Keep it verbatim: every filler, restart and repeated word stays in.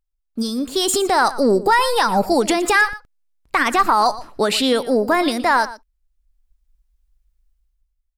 您贴心的五官养护专家。大家好，我是五官灵的